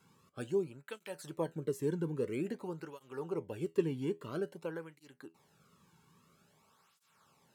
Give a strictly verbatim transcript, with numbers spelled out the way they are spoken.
ஐயோ, income tax டிபார்ட்மெண்ட்டை சேர்ந்தவங்க ரெய்டுக்கு வந்துருவாங்களோங்கிற பயத்திலேயே காலத்தை தள்ள வேண்டியிருக்கு.